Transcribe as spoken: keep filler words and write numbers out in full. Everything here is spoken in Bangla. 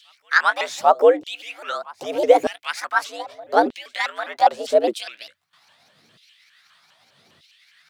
আমাদের সকল টিভিগুলো টিভি দেখার পাশাপাশি কম্পিউটার মনিটর হিসেবে চলবে।